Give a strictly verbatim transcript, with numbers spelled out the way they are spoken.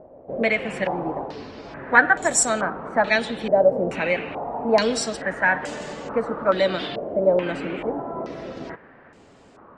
merece ser vivida. ¿Cuántas personas se habrán suicidado sin saber, ni aún sospechar, que sus problemas tenían una solución?